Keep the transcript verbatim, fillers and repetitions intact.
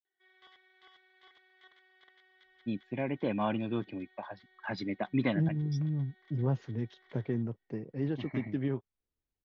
に釣られて、周りの同期もいっぱいはじ始めた、みたいなうん感じでした。うんうん。いますね、きっかけになって。え、じゃあちょっと行ってみよう